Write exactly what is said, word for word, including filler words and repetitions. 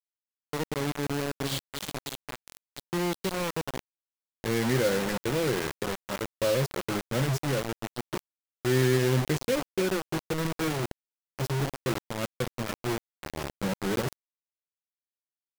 Eh, mira, en el tema de programar estados, evolucionar en sí, algo que empecé a hacer justamente hace un poco de tomar personal, como figuras,